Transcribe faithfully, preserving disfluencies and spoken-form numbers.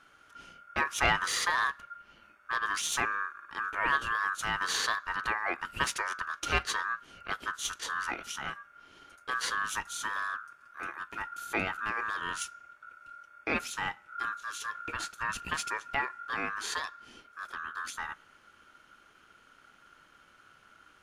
It's on the sun. Maybe there's some intelligence on the sun, but I don't know the crystals to be touching. I can see trees also. And trees outside. Maybe like five millimeters offset. And these crystals, crystals aren't on the sun. I think there's that.